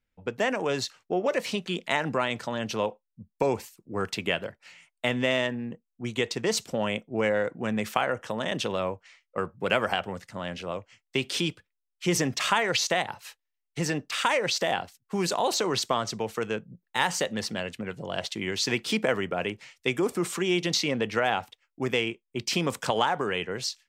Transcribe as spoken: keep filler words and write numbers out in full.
But then it was, well, what if Hinkie and Bryan Colangelo both were together? And then we get to this point where when they fire Colangelo, or whatever happened with Colangelo, they keep his entire staff, his entire staff, who is also responsible for the asset mismanagement of the last two years. So they keep everybody. They go through free agency and the draft with a, a team of collaborators